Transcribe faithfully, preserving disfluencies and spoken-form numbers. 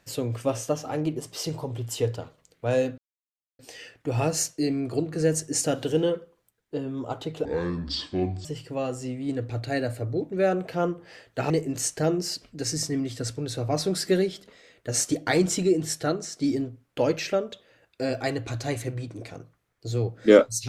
Was das angeht, ist ein bisschen komplizierter, weil du hast im Grundgesetz ist da drin im Artikel einundzwanzig quasi, wie eine Partei da verboten werden kann. Da haben wir eine Instanz, das ist nämlich das Bundesverfassungsgericht, das ist die einzige Instanz, die in Deutschland äh, eine Partei verbieten kann. So, ja. Das